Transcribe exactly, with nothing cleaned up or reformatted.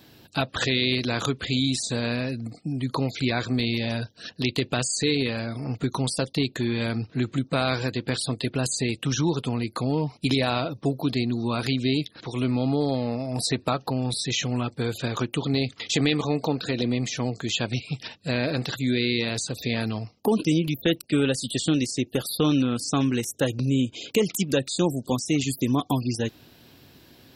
Après la reprise euh, du conflit armé euh, l'été passé, euh, on peut constater que euh, la plupart des personnes déplacées toujours dans les camps. Il y a beaucoup de nouveaux arrivés. Pour le moment, on ne sait pas quand ces gens-là peuvent retourner. J'ai même rencontré les mêmes gens que j'avais euh, interviewés euh, ça fait un an. Compte tenu du fait que la situation de ces personnes semble stagner, quel type d'action vous pensez justement envisager ?